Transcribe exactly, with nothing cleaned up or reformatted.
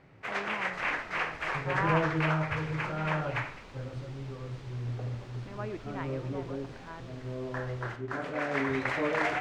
ไม่ว่าอยู่ที่ไหนก็ไม่ได้